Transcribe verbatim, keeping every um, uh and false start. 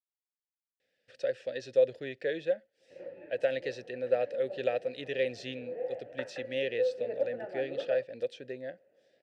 Ik twijfel van, is het wel de goede keuze? Uiteindelijk is het inderdaad ook, je laat aan iedereen zien dat de politie meer is dan alleen bekeuringen schrijven en dat soort dingen.